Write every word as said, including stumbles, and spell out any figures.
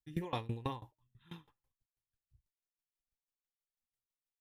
이걸 아는구나.